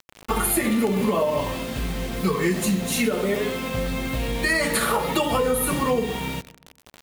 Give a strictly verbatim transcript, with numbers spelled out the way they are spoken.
학생 이놈들아, 너의 진실함에 내 감동하였으므로